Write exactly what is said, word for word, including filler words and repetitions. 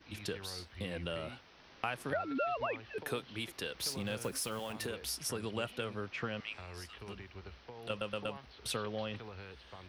beef tips, and uh, I forgot to cook beef tips. You know, it's like sirloin tips. It's like the leftover trimmings of, of, of, of sirloin.